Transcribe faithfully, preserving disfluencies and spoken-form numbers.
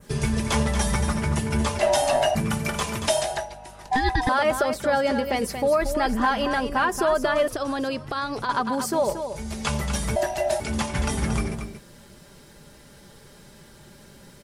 Tayo sa Australian Defence Force naghain ng kaso dahil sa umano'y pang-aabuso.